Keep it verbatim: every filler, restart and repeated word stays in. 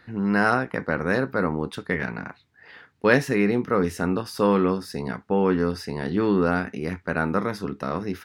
Nada que perder, pero mucho que ganar. Puedes seguir improvisando solo, sin apoyo, sin ayuda y esperando resultados diferentes.